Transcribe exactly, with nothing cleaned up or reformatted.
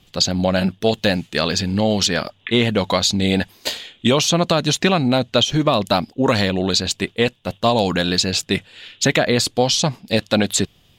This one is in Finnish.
semmoinen potentiaalisin nousija ehdokas, niin jos sanotaan, että jos tilanne näyttäisi hyvältä urheilullisesti että taloudellisesti sekä Espoossa että nyt sitten